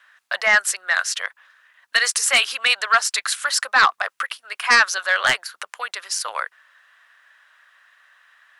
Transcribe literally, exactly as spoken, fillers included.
a dancing master. That is to say, he made the rustics frisk about by pricking the calves of their legs with the point of his sword.